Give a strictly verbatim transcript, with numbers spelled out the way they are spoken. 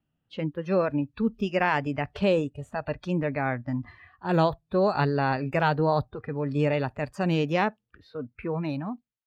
cento giorni, tutti i gradi da K, che sta per kindergarten, all'otto, al grado otto, che vuol dire la terza media, più o meno,